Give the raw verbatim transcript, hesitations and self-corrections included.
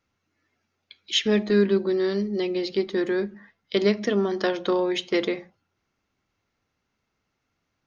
Ишмердүүлүгүнүн негизги түрү — электр монтаждоо иштери.